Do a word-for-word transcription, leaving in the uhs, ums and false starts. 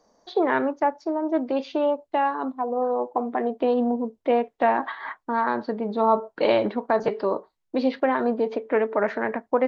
বেশি না, আমি চাচ্ছিলাম যে দেশে একটা ভালো কোম্পানিতে এই মুহূর্তে একটা আহ, যদি জব ঢোকা যেত, বিশেষ করে আমি যে সেক্টরে পড়াশোনাটা করেছি